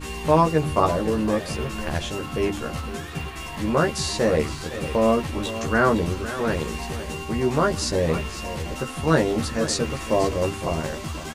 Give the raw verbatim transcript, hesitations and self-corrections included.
Fog and fire were mixed in a passionate vapor. You might say that the fog was drowning the flames, or you might say that the flames had set the fog on fire.